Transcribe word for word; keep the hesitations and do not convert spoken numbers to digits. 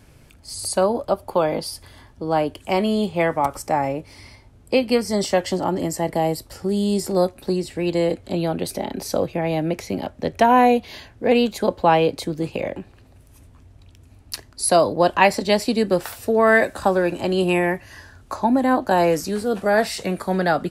So, of course, like any hair box die, it gives instructions on the inside, guys. Please look, please read it, and you'll understand. So here I am mixing up the dye, ready to apply it to the hair. So what I suggest you do before coloring any hair, comb it out, guys. Use a brush and comb it out.